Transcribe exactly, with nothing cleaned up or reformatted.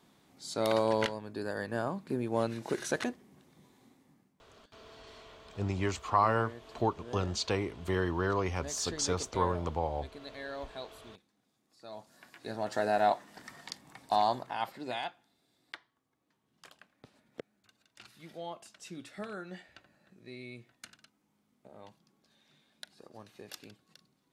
So I'm going to do that right now. Give me one quick second. In the years prior, Portland State very rarely had Next success throwing arrow. the ball. Making the arrow helps me. So if you guys want to try that out. Um, after that, you want to turn the, uh oh, it's at one fifty.